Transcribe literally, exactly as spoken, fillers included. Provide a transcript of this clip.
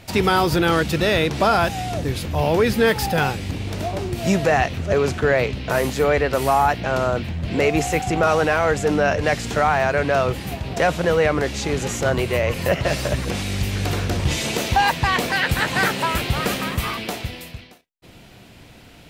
sixty miles an hour today, but there's always next time. You bet. It was great. I enjoyed it a lot. Um, maybe sixty mile an hour is in the next try. I don't know. Definitely I'm going to choose a sunny day.